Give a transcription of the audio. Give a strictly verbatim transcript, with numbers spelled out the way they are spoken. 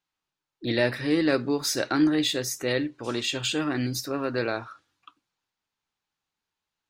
Il a créé la bourse André Chastel pour les chercheurs en histoire de l'art.